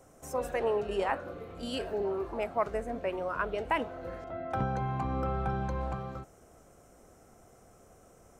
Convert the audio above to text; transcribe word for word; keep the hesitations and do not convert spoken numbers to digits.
sostenibilidad y un mejor desempeño ambiental.